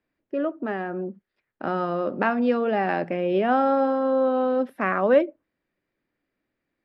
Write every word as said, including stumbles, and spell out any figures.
Cái lúc mà, ờ, bao nhiêu là cái, ơ, pháo ấy.